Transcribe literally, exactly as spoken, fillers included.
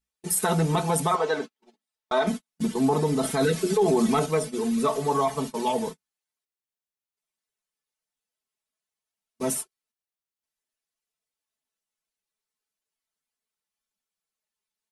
تستخدم مكبس بقى بدل التروس، فاهم؟ بتقوم برضه مدخلاه كله والمكبس بيقوم زقه مره واحده مطلعه بره. بس